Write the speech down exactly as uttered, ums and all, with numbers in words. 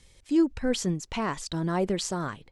Few persons passed on either side.